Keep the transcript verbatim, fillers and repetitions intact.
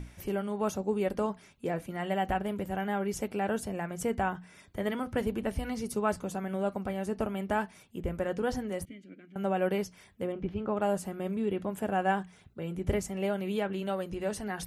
cielo nuboso cubierto y al final de la tarde empezarán a abrirse claros en la meseta. Tendremos precipitaciones y chubascos a menudo acompañados de tormenta y temperaturas en descenso, alcanzando valores de veinticinco grados en Membiuri y Ponferrada, veintitrés en León y Villablino, veintidós en Asturias.